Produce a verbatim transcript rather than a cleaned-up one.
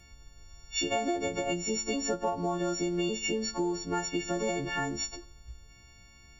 The embedded existing support models in mainstream schools must be further enhanced.